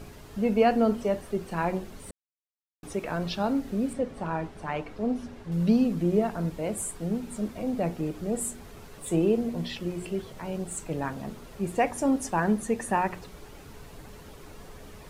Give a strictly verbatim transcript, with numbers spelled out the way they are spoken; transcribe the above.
Wir werden uns jetzt die Zahlen anschauen. Diese Zahl zeigt uns, wie wir am besten zum Endergebnis zehn und schließlich eins gelangen. Die sechsundzwanzig sagt,